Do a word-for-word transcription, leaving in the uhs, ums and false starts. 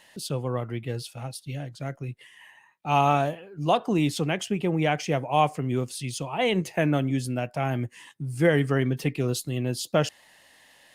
Silva Rodriguez fast. Yeah, exactly. Uh, luckily, so next weekend we actually have off from U F C, so I intend on using that time very, very meticulously, and especially